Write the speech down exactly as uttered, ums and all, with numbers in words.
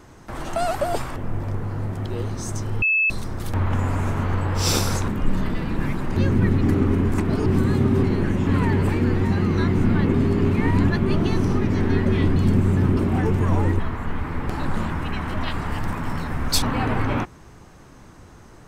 Best.